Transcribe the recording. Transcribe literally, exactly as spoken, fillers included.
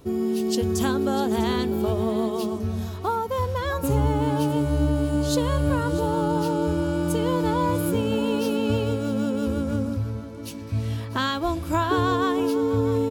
should tumble and fall. All the mountains should crumble to the sea. I won't cry.